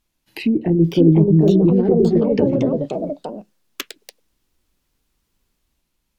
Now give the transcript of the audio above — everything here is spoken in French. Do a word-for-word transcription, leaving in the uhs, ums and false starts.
Puis à l'école normale.